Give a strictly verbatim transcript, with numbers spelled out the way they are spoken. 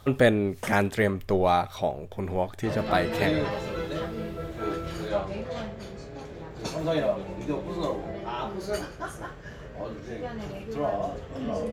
มันเป็นการเตรียมตัวของคุณฮวกที่จะไปแข่ง